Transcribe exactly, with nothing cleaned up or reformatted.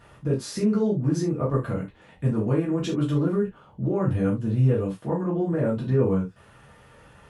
That single whizzing uppercut, and the way in which it was delivered, warned him that he had a formidable man to deal with.